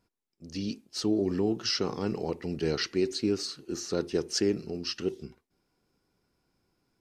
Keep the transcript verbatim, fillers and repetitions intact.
Die zoologische Einordnung der Spezies ist seit Jahrzehnten umstritten.